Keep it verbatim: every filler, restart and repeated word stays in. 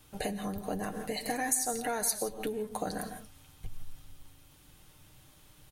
پنهان کنم. بهتر است آن را از خود دور کنم.